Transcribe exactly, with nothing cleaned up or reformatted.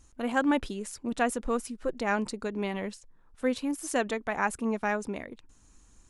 But I held my peace, which I suppose he put down to good manners, for he changed the subject by asking if I was married.